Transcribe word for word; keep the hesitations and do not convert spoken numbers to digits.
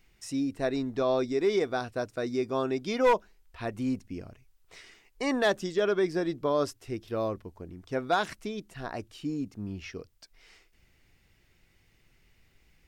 سی ترین دایره وحدت و یگانگی رو پدید بیاره. این نتیجه رو بگذارید باز تکرار بکنیم که وقتی تأکید میشد